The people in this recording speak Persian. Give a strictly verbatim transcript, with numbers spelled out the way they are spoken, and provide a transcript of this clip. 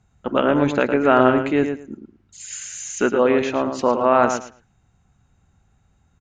طبقه مشترک زنانی که صدایشان سالها است